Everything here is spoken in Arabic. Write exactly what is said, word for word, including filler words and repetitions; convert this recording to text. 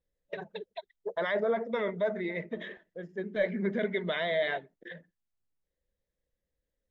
انا عايز اقول لك كده من بدري بس انت اكيد مترجم معايا يعني.